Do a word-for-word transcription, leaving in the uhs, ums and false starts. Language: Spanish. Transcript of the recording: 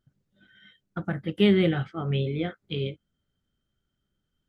Aparte que de la familia, eh,